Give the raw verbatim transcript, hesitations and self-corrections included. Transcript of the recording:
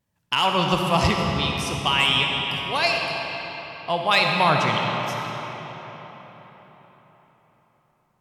Out of the five weeks by quite a wide margin.